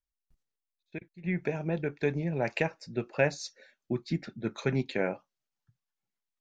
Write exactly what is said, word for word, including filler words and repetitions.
Ce qui lui permet d'obtenir la carte de presse au titre de chroniqueur.